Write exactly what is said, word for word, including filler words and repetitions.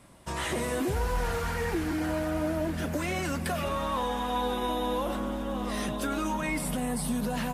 And on we'll go through the wastelands, through the